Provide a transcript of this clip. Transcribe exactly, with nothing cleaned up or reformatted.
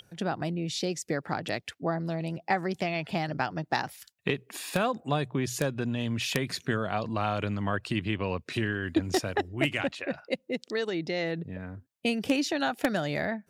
about my new Shakespeare project, where I'm learning everything I can about Macbeth. It felt like we said the name Shakespeare out loud and the marquee people appeared and said, we gotcha. It really did. Yeah. In case you're not familiar,